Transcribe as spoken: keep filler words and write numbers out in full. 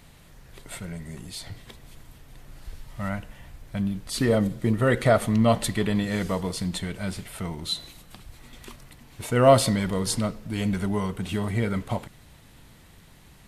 filling these. All right, and you see I've been very careful not to get any air bubbles into it as it fills. If there are some air bubbles, it's not the end of the world, but you'll hear them popping.